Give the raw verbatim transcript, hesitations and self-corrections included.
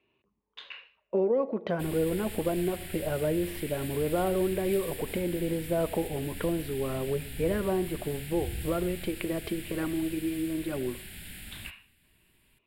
Olwokutaano lwe lunaku bannaffe abayisiraamu lwe baalondayo okutendererezaako omutonzi waabwe era bangi ku bo balweteekerateekera mu ngeri ey'enjawulo.